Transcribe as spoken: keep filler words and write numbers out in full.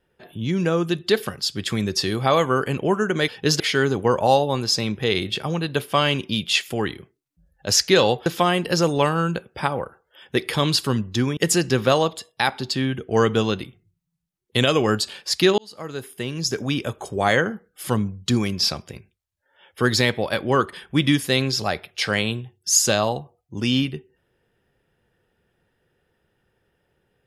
You know the difference between the two. However, in order to make is to make sure that we're all on the same page, I want to define each for you. A skill defined as a learned power that comes from doing. It's a developed aptitude or ability. In other words, skills are the things that we acquire from doing something. For example, at work, we do things like train, sell, lead.